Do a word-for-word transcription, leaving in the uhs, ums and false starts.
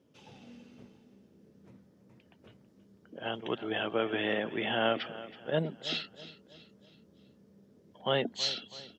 And what do we have over here? We have vents, lights,